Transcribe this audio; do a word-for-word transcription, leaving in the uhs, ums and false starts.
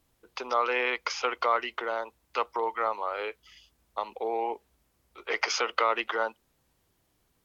ਤੇ ਨਾਲੇ ਇੱਕ ਸਰਕਾਰੀ ਗ੍ਰਾਂਟ ਦਾ ਪ੍ਰੋਗਰਾਮ ਆਏ um ਉਹ ਇੱਕ ਸਰਕਾਰੀ ਗ੍ਰਾਂਟ